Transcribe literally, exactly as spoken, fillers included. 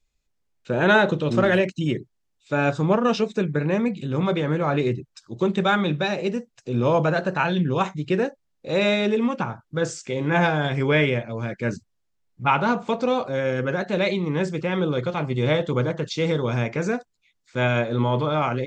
فانا كنت بتفرج مم. عليها كتير. ففي مره شفت البرنامج اللي هم بيعملوا عليه ايديت، وكنت بعمل بقى ايديت اللي هو بدات اتعلم لوحدي كده، آه للمتعه بس كانها هوايه او هكذا. بعدها بفتره آه بدات الاقي ان الناس بتعمل لايكات على الفيديوهات وبدات اتشهر وهكذا. فالموضوع